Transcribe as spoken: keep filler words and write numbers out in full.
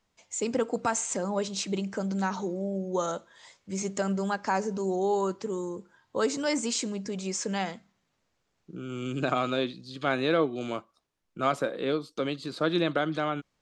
Sem preocupação, a gente brincando na rua, visitando uma casa do outro. Hoje não existe muito disso, né? Hum, Não, não, de maneira alguma. Nossa, eu também de- só de lembrar me dá uma